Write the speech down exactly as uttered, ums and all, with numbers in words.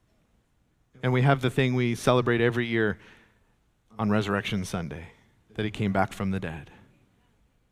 And we have the thing we celebrate every year on Resurrection Sunday, that he came back from the dead.